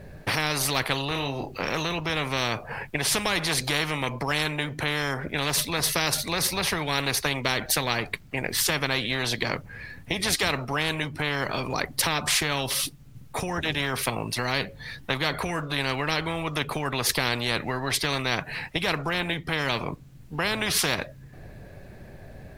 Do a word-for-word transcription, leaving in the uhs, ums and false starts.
has like a little a little bit of a, you know, somebody just gave him a brand new pair. You know, let's let's fast let's let's rewind this thing back to like, you know, seven eight years ago. He just got a brand new pair of like top shelf corded earphones, right? They've got cord, you know, we're not going with the cordless kind yet. We're we're still in that. He got a brand new pair of them, brand new set.